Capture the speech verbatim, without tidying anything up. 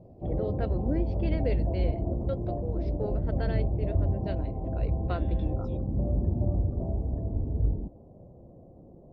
けど、多分無意識レベルでちょっとこう思考が働いてるはずじゃないですか、一般的には。